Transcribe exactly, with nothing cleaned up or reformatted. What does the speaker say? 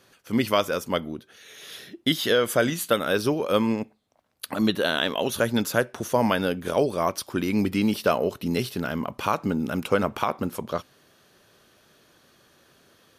Für mich war es erstmal gut. Ich äh, verließ dann also ähm, mit äh, einem ausreichenden Zeitpuffer meine Grauratskollegen, mit denen ich da auch die Nächte in einem Apartment, in einem tollen Apartment verbracht.